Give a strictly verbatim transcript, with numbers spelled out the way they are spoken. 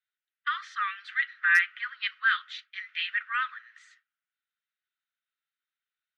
All songs written by Gillian Welch and David Rollins.